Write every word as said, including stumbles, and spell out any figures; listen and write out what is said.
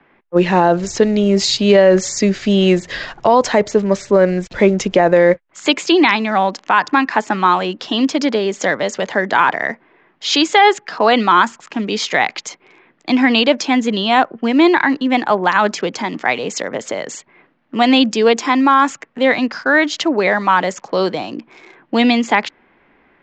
We have Sunnis, Shias, Sufis, all types of Muslims praying together. sixty-nine-year-old Fatma Qasamali came to today's service with her daughter. She says co-ed mosques can be strict. In her native Tanzania, women aren't even allowed to attend Friday services. When they do attend mosque, they're encouraged to wear modest clothing. Women's section